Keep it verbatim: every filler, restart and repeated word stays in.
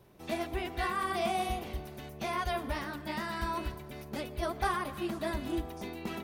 Everybody, gather round now. Let your body feel the heat.